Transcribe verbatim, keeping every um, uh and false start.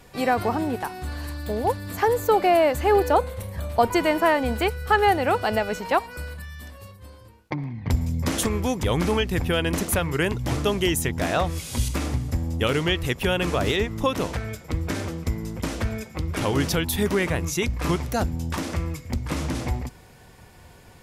이라고 합니다. 오? 산속의 새우젓? 어찌된 사연인지 화면으로 만나보시죠. 충북 영동을 대표하는 특산물은 어떤 게 있을까요? 여름을 대표하는 과일 포도, 겨울철 최고의 간식 곶감,